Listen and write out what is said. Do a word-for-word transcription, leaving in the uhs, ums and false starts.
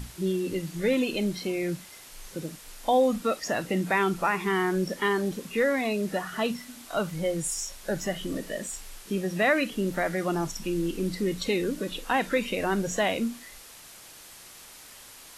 He is really into sort of old books that have been bound by hand, and during the height of his obsession with this, he was very keen for everyone else to be into it too, which I appreciate, I'm the same.